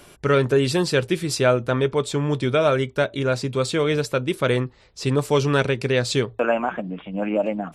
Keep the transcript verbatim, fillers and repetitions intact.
Però la intel·ligència artificial també pot ser un motiu de delicte i la situació hagués estat diferent si no fos una recreació. La imatge del senyor Llarena